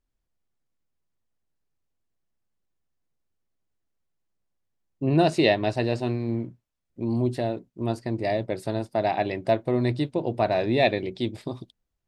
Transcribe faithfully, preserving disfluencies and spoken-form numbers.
No, sí, además allá son mucha más cantidad de personas para alentar por un equipo o para odiar el equipo.